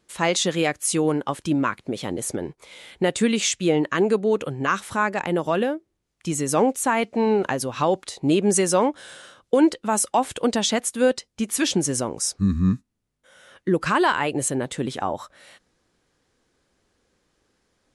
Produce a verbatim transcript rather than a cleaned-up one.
falsche Reaktion auf die Marktmechanismen. Natürlich spielen Angebot und Nachfrage eine Rolle, die Saisonzeiten, also Haupt-, Nebensaison und, was oft unterschätzt wird, die Zwischensaisons. Mhm. Lokale Ereignisse natürlich auch.